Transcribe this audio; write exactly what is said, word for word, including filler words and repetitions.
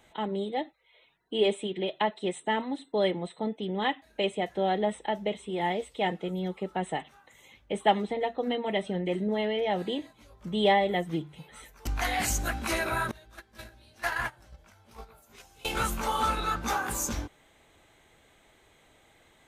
amiga y decirle, aquí estamos, podemos continuar pese a todas las adversidades que han tenido que pasar. Estamos en la conmemoración del nueve de abril, Día de las Víctimas.